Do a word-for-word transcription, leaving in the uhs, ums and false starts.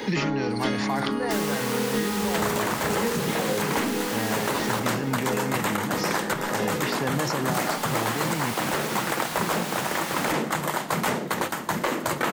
düşünüyorum. Hani farklı evrenlerimiz de olacak. Ee, işte bizim göremediğimiz. Ee, işte mesela dediğim gibi